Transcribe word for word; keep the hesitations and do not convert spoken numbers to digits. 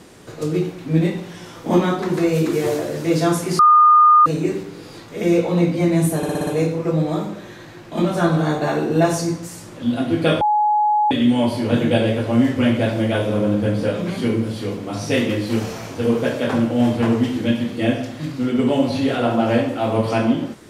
huit minutes, on a trouvé euh, des gens qui sont rire et on est bien installé pour le moment. On attendra la suite. En tout cas, dimanche sur Radio Gala quatre-vingt-huit point quatre mégahertz sur, sur Marseille, bien sûr, zéro quatre quatre-vingt-onze zéro huit vingt-huit quinze. Nous le devons aussi à la marraine, à votre ami.